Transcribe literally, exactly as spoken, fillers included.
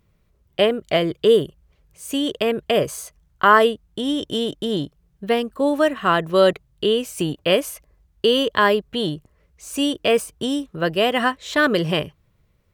M L A, C M S, I E E E, Vancouver Harvard A C S, A I P, C S E वगैरह शामिल हैं।